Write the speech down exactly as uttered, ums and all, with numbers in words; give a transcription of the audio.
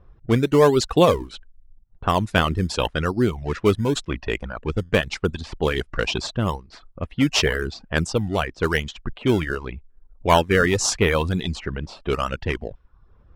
When the door was closed, Tom found himself in a room which was mostly taken up with a bench for the display of precious stones, a few chairs, and some lights arranged peculiarly, while various scales and instruments stood on a table.